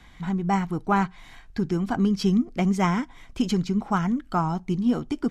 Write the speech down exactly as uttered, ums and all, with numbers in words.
hai mươi ba vừa qua, Thủ tướng Phạm Minh Chính đánh giá thị trường chứng khoán có tín hiệu tích cực